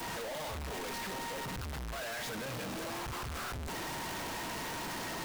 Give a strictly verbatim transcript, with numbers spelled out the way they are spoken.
They all always cool. Might have actually been him.